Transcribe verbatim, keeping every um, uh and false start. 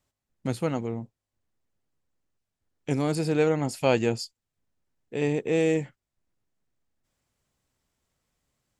Me suena, pero... ¿En dónde se celebran las fallas? Eh, eh,